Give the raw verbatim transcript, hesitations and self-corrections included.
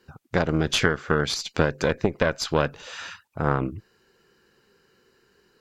got to mature first. But I think that's what um,